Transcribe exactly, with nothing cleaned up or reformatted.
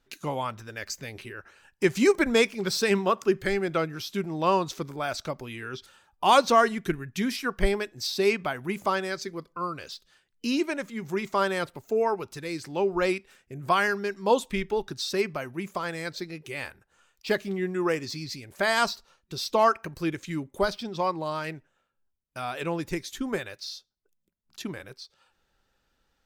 go on to the next thing here. If you've been making the same monthly payment on your student loans for the last couple of years, odds are you could reduce your payment and save by refinancing with Earnest. Even if you've refinanced before, with today's low rate environment, most people could save by refinancing again. Checking your new rate is easy and fast. To start, complete a few questions online. Uh, it only takes two minutes. Two minutes.